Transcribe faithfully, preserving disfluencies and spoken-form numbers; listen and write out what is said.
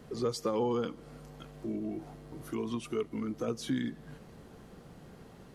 za stavove u filozofskoj argumentaciji